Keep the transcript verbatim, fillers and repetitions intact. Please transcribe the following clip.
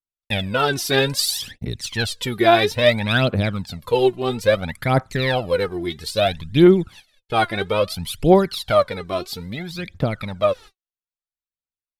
and nonsense. It's just two guys hanging out, having some cold ones, having a cocktail, whatever we decide to do, talking about some sports, talking about some music, talking about